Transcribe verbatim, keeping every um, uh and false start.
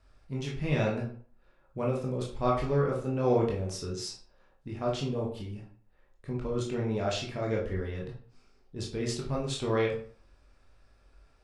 In Japan, one of the most popular of the Noh dances, the Hachinoki, composed during the Ashikaga period, is based upon the story